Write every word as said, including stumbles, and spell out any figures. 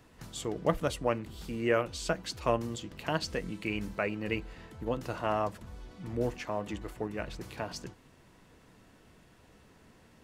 So with this one here, six turns, you cast it and you gain binary. You want to have more charges before you actually cast it.